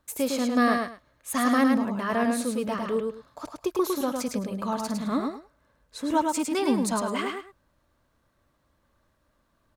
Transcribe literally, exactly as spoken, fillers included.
स्टेसनमा सामान भण्डारण सुविधाहरू कतिको सुरक्षित हुने गर्छन् हँ? सुरक्षित नै हुन्छ होला?